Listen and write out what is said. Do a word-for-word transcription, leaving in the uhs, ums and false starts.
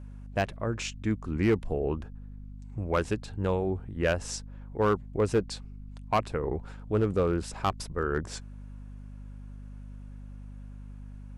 That Archduke Leopold, was it no, yes, or was it Otto, one of those Habsburgs?